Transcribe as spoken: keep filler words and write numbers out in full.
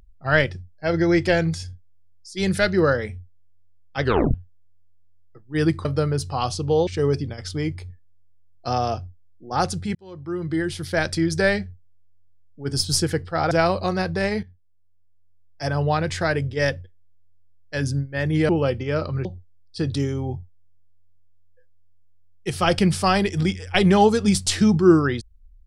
All right. Have a good weekend. See you in February. I go. Really quick of them as possible. Share with you next week. Uh, lots of people are brewing beers for Fat Tuesday with a specific product out on that day. And I want to try to get as many cool idea I'm gonna to do. If I can find at least, I know of at least two breweries